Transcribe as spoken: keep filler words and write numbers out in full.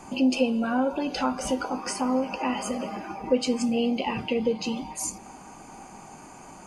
They contain mildly toxic oxalic acid, which is named after the genus.